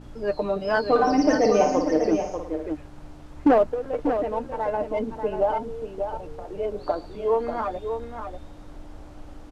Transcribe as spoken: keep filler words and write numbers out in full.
de comunidad solamente tenía asociación. Nosotros le hacemos para la necesidad, educación,